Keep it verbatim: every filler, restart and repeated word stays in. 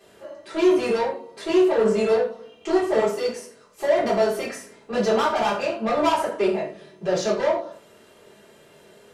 Three zero three four zero to four six four double six में जमा करा के मंगवा सकते हैं। दर्शकों,